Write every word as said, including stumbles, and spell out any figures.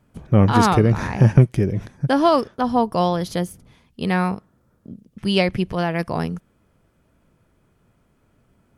No, I'm just oh kidding. I'm kidding. The whole the whole goal is just, you know, we are people that are going